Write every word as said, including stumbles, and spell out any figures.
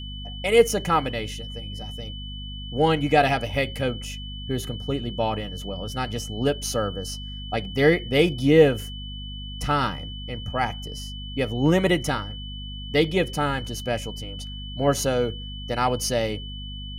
And it's a combination of things, I think. One, you got to have a head coach who's completely bought in as well. It's not just lip service. Like they they give time in practice. You have limited time. They give time to special teams, more so than I would say